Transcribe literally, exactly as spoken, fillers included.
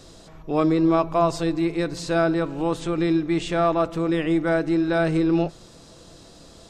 ومن مقاصد إرسال الرسل البشارة لعباد الله المؤمنين